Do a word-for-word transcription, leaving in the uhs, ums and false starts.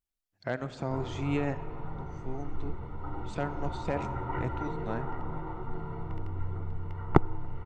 A nostalgia, no fundo, estar no nosso cérebro, é tudo, não é?